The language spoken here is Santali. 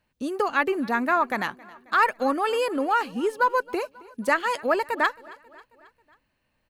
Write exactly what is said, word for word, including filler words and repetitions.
ᱤᱧ ᱫᱚ ᱟᱹᱰᱤᱧ ᱨᱟᱸᱜᱟᱣ ᱟᱠᱟᱱᱟ ᱟᱨ ᱚᱱᱚᱞᱤᱭᱟᱹ ᱱᱚᱶᱟ ᱦᱤᱸᱥ ᱵᱟᱵᱚᱫᱛᱮ ᱡᱟᱦᱟᱸᱭ ᱚᱞ ᱟᱠᱟᱫᱟ